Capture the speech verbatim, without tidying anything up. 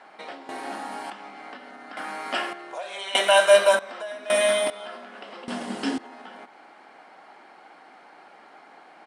भयनदनन्दने